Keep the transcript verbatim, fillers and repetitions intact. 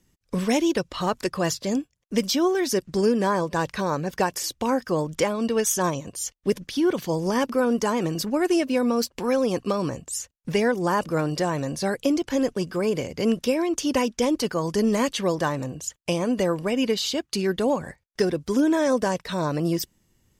Ready to pop the question? The jewelers at Blue Nile dot com have got sparkle down to a science with beautiful lab-grown diamonds worthy of your most brilliant moments. Their lab-grown diamonds are independently graded and guaranteed identical to natural diamonds, and they're ready to ship to your door. Go to Blue Nile dot com and use